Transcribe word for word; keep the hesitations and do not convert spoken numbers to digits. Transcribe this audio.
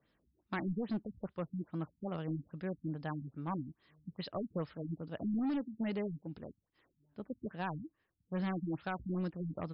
Maar in zesentachtig procent van de gevallen waarin het gebeurt inderdaad met mannen. Het is ook heel vreemd dat we, en we noemen het het meedelencomplex. Dat is toch raar? We zijn het een vraag, we noemen het altijd